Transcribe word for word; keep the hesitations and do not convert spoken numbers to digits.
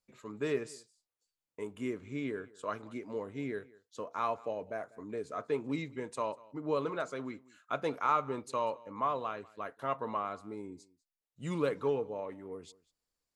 from this and give here so I can get more here, so I'll fall back from this. I think we've been taught, well, let me not say we, I think I've been taught in my life, like compromise means you let go of all yours